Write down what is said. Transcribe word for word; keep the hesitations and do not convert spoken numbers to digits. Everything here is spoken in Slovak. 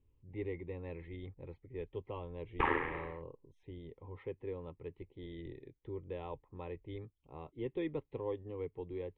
Direct Energy, respektíve Total Energy si ho šetril na preteky Tour de Alpes Maritime. Je to iba trojdňové podujatie,